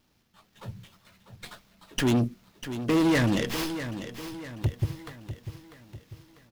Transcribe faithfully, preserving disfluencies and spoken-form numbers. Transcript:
Dwi'n... Dwi'n beiriannydd.